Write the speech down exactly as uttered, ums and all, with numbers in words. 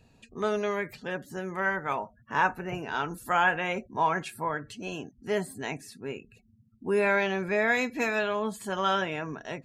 lunar eclipse in Virgo happening on Friday, March fourteenth, this next week. We are in a very pivotal stellium